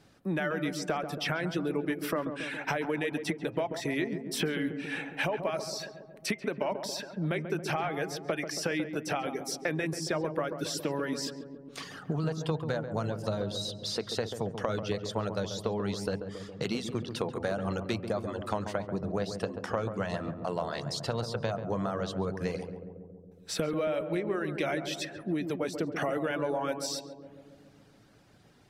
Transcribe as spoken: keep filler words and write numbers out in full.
narratives start to change a little bit from, hey, we need to tick the box here, to help us tick the box, meet the targets, but exceed the targets, and then celebrate the stories. Well, let's talk about one of those successful projects, one of those stories that it is good to talk about on a big government contract with the Western Program Alliance. Tell us about Woomera's work there. So uh, we were engaged with the Western Program Alliance